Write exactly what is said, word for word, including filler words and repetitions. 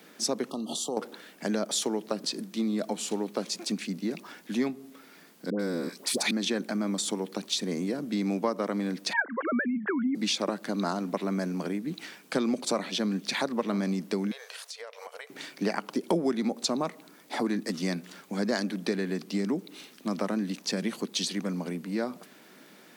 سابقا محصور على السلطات الدينية أو السلطات التنفيذية. اليوم تفتح مجال أمام السلطات التشريعية بمبادرة من الاتحاد البرلماني الدولي بشراكة مع البرلمان المغربي. كان المقترح جاء من الاتحاد البرلماني الدولي لاختيار المغرب لعقد أول مؤتمر حول الأديان، وهذا عنده الدلالات ديالو نظرا للتاريخ والتجربة المغربية.